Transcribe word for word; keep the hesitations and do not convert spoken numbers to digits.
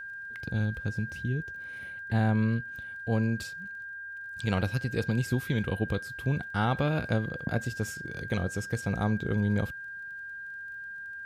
äh, präsentiert. Ähm, und genau, das hat jetzt erstmal nicht so viel mit Europa zu tun, aber äh, als ich das, genau, als das gestern Abend irgendwie mir auf